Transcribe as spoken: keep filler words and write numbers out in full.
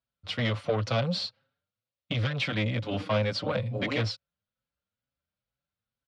three or four times, eventually it will find its way. Because